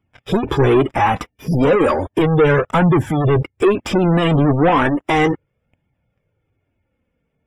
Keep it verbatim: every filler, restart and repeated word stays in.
He played at Yale in their undefeated eighteen ninety-one and